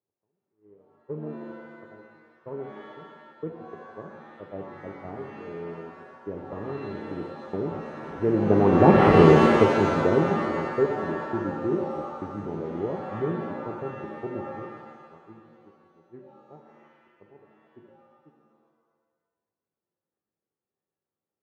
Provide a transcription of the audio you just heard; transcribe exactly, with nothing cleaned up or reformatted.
Et heu, remonte le travail d'orientation. Toi, tu fais quoi? Ça va être alpage, heu, ski alpin, monter les pistons. Bien évidemment, l'arc de station du Belge, en fait, le C V T, prévu dans la loi, mène des campagnes de promotion pour un réussite de réussissant, notamment dans les compétences.